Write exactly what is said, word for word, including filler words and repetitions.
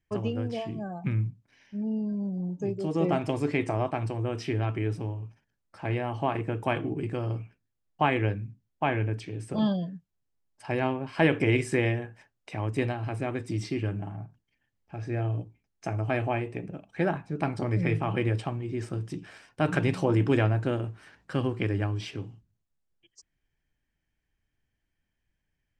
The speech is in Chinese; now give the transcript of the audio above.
我找乐定这样趣。啊。嗯，嗯，对对对，你做这当中是可以找到当中乐趣的啦，比如说还要画一个怪物，一个坏人，坏人的角色，嗯还要还有给一些条件啊，他是要个机器人啊，他是要长得坏坏一点的，OK 啦，就当中你可以发嗯挥你的创意去设计，但肯定脱离不了那个客户给的要求。